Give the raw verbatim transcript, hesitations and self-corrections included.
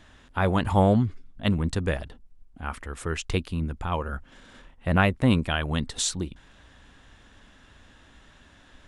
I went home and went to bed, after first taking the powder, and I think I went to sleep.